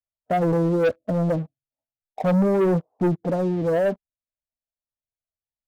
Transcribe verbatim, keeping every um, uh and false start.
falei, é, como eu fui para a Europa,